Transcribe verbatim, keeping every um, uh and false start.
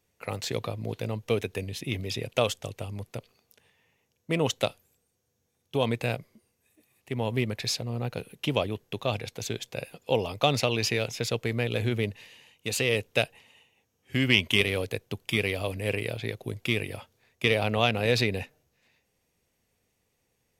Crunch, joka muuten on pöytätennis-ihmisiä taustaltaan, mutta minusta tuo, mitä Timo viimeksi sanoi, on aika kiva juttu kahdesta syystä. Ollaan kansallisia, se sopii meille hyvin ja se, että hyvin kirjoitettu kirja on eri asia kuin kirja. Kirjahan on aina esine,